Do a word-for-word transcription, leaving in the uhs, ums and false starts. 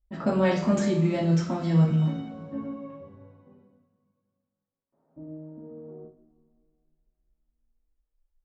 Comment elle contribue à notre environnement.